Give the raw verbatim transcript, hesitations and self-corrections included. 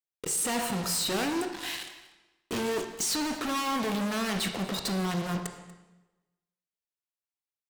ça fonctionne. Et sur le plan de l'humain et du comportement alimentaire,